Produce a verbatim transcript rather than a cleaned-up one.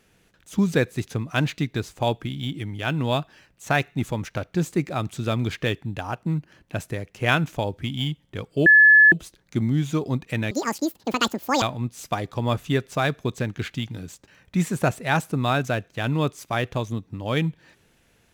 Zusätzlich zum Anstieg des V P I im Januar zeigten die vom Statistikamt zusammengestellten Daten, dass der Kern-V P I der Obst-, Gemüse- und Energie ausschließt, im Vergleich zum Vorjahr um zwei Komma zweiundvierzig Prozent gestiegen ist. Dies ist das erste Mal seit Januar zweitausendneun,